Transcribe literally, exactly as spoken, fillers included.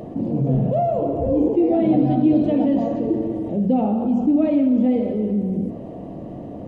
І співаємо тоді оце вже, да, і співаємо вже